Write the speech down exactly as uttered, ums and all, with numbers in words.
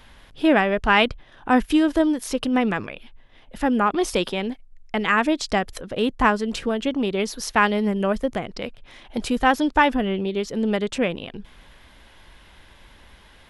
Here, I replied, are a few of them that stick in my memory. If I'm not mistaken, an average depth of eight thousand two hundred meters was found in the North Atlantic and two thousand five hundred meters in the Mediterranean.